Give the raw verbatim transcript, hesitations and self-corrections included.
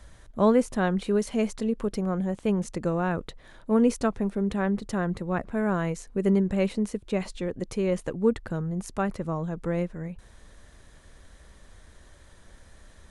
All this time she was hastily putting on her things to go out, only stopping from time to time to wipe her eyes, with an impatient gesture at the tears that would come in spite of all her bravery.